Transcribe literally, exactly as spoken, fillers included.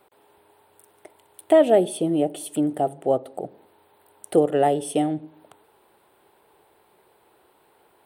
Tarzaj się jak świnka w błotku, turlaj się.